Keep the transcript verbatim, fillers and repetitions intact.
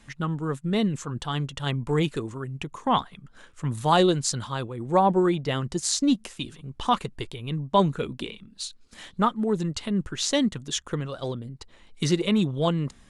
number of men from time to time break over into crime, from violence and highway robbery down to sneak thieving, pocket-picking, and bunco games. Not more than ten percent of this criminal element is at any one